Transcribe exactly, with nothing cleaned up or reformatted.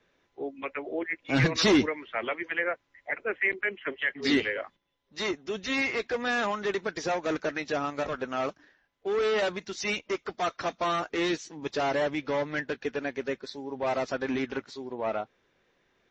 ਉਹ ਮਤਲਬ ਉਹ ਜਿਹੜੀ ਪੂਰਾ ਮਸਾਲਾ ਵੀ ਮਿਲੇਗਾ, at the same time subject ਵੀ ਮਿਲੇਗਾ ਜੀ। ਦੂਜੀ ਇੱਕ ਮੈਂ ਹੁਣ ਜਿਹੜੀ ਭੱਟੀ ਸਾਹਿਬ ਗੱਲ ਕਰਨੀ ਚਾਹਾਂਗਾ ਤੁਹਾਡੇ ਨਾਲ, ਉਹ ਇਹ ਆ ਵੀ ਤੁਸੀਂ ਇੱਕ ਪੱਖ ਆਪਾਂ ਇਹ ਵਿਚਾਰਿਆ ਵੀ ਗਵਰਨਮੈਂਟ ਕਿਤੇ ਨਾ ਕਿਤੇ ਕਸੂਰਵਾਰ ਆ, ਸਾਡੇ ਲੀਡਰ ਕਸੂਰਵਾਰ ਆ,